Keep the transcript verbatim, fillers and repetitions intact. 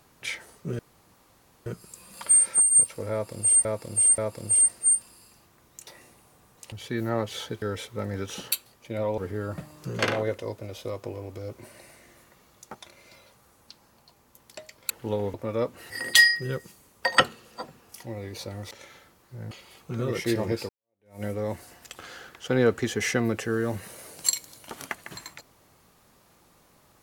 That's what happens, happens, happens. See, now it's here, so that means it's, see, now over here. Mm-hmm. Now we have to open this up a little bit. Low, open it up. Yep. One of these things. Yeah. Make sure you don't hit the down there though. So I need a piece of shim material.